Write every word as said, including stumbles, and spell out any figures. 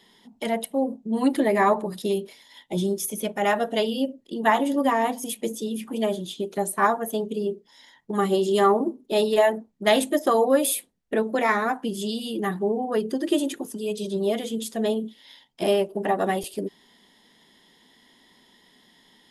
Era, tipo, muito legal, porque a gente se separava para ir em vários lugares específicos, né? A gente traçava sempre uma região, e aí ia dez pessoas procurar, pedir na rua, e tudo que a gente conseguia de dinheiro, a gente também é, comprava mais